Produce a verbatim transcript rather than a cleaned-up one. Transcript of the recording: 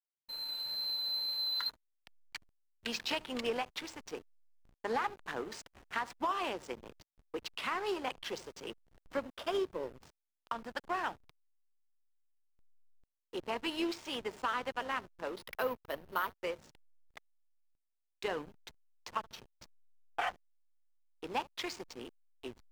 He's checking the electricity. The lamppost has wires in it, which carry electricity from cables under the ground. If ever you see the side of a lamppost open like this, don't touch it. Electricity is